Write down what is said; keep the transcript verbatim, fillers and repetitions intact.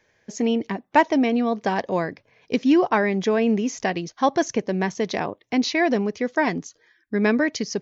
listening at beth emanuel dot org. If you are enjoying these studies, help us get the message out and share them with your friends. Remember to support